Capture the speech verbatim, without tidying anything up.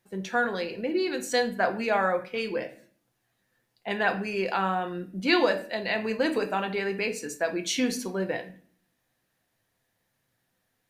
internally, maybe even sins that we are okay with and that we um, deal with and, and we live with on a daily basis, that we choose to live in.